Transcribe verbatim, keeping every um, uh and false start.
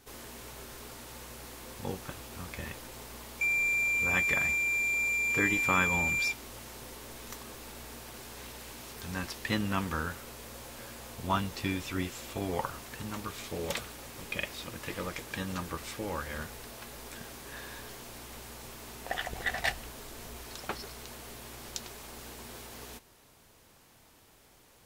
Open. Okay. That guy. thirty-five ohms. And that's pin number one, two, three, four. Pin number four. Okay, so we take a look at pin number four here.